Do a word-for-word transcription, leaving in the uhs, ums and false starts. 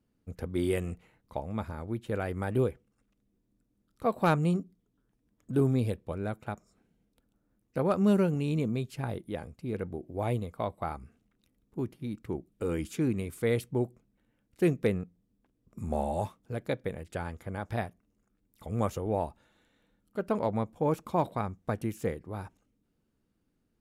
ทะเบียนของมหาวิทยาลัยมาด้วยข้อความนี้ดูมีเหตุผลแล้วครับแต่ว่าเมื่อเรื่องนี้เนี่ยไม่ใช่อย่างที่ระบุไว้ในข้อความผู้ที่ถูกเอ่ยชื่อใน Facebook ซึ่งเป็นหมอและก็เป็นอาจารย์คณะแพทย์ของมศว.ก็ต้องออกมาโพสต์ข้อความปฏิเสธว่า